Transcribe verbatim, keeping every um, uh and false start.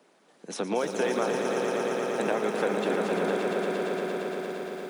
Dat is een mooi thema en daar wil ik verder met jullie over.